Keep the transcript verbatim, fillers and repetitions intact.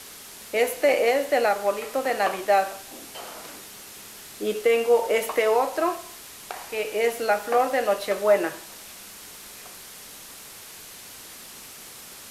Este es del arbolito de Navidad. Y tengo este otro que es la flor de Nochebuena.